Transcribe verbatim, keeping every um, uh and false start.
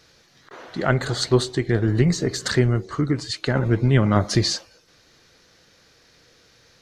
Die angriffslustige Linksextreme prügelt sich gerne mit Neonazis.